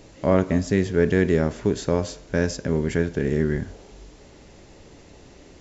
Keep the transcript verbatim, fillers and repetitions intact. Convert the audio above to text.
All I can say is whether there are food sources pests and perpetrators to the area